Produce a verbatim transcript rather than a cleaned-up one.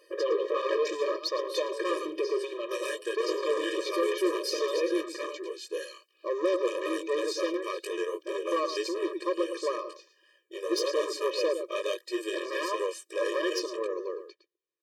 This twenty-four seven activity of play. Ransomware alert.